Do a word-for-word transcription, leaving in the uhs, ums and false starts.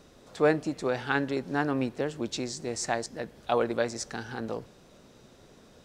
twenty to one hundred nanometers, which is the size that our devices can handle.